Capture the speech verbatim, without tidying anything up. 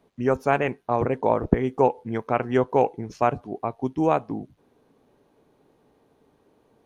Bihotzaren aurreko aurpegiko miokardioko infartu akutua du.